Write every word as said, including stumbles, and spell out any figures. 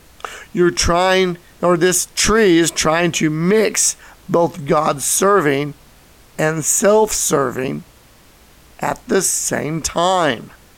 You're trying, or this tree is trying to mix both God-serving and self-serving at the same time.